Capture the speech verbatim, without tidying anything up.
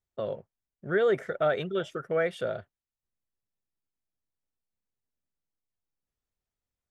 Oh, really? Cro- Uh, English for Croatia.